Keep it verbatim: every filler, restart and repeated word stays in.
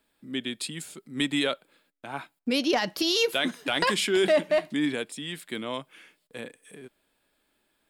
meditativ, media, ah, mediativ. Dank, Dankeschön, meditativ, genau. Äh,